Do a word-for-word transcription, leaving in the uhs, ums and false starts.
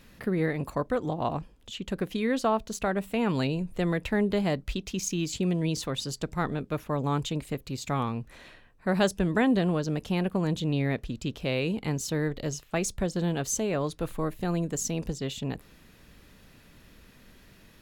career in corporate law. She took a few years off to start a family, then returned to head P T C's Human Resources Department before launching fifty strong. Her husband, Brendan, was a mechanical engineer at P T K and served as vice president of sales before filling the same position at